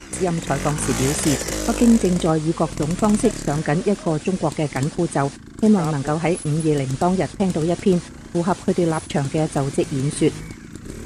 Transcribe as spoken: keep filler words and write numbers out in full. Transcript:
音採訪時表示，北京正在以各種方式上緊一個中國嘅緊箍咒，希望能夠喺五二零當日聽到一篇符合佢哋立場嘅就職演說。